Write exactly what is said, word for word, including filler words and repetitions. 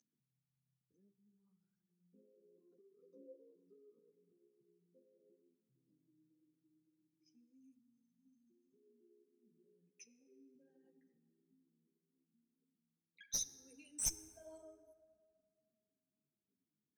Came back to his love